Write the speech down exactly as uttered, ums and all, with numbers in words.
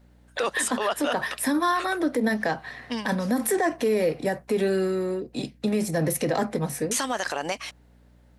と、サマあ、そうか。ーランド。サマーランドってなんか、あの、うん。夏だけやってるイ、イメージなんですけど、合ってます？サマーだからね。